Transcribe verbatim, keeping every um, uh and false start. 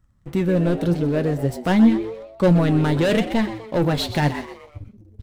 en otros lugares de España, como en Mallorca o Baixcara.